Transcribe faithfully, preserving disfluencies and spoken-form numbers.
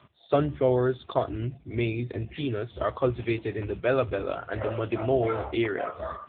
Sunflowers, cotton, maize, and peanuts are cultivated in the Bella Bella and the Muddy Mole areas.